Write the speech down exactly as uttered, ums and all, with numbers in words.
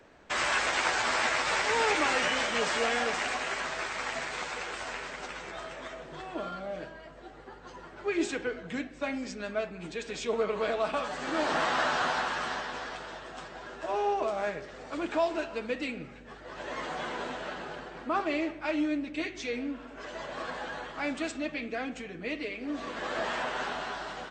Oh, my goodness, yes. Oh, aye. We used to put good things in the midden just to show we were well off, you know. Oh, aye. And we called it the midding. Mummy, are you in the kitchen? I'm just nipping down to the midding.